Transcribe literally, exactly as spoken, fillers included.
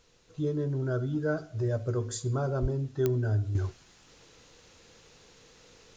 Tienen una vida de aproximadamente un año.